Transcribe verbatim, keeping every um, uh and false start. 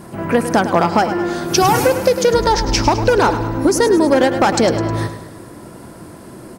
গ্রেফতার করা হয়। চর ব্যক্তির জন্য তার ছদ্মনাম হোসেন মুবারক পাটেল।